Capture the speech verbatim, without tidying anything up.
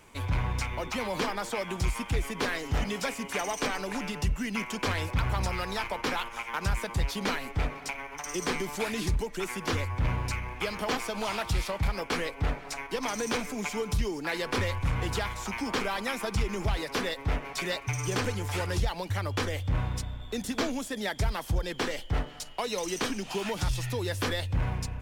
Odia mo ho na so do sika si dan university awakra no wo degree ni to kwan akwam no ne akopra ana se tachi man ebidufo ni hypocrisy de yempa wasemu ana cheso ka no pre ye ma me nimfu nsuo ntio na ye bre eja suku kura anyansa bi eni ho aye kire kire ye mpanyimfo no ya mo ka no pre nti bu hu se ni agana fo ne bre oyo ye tunu kromo ha so sto ye sre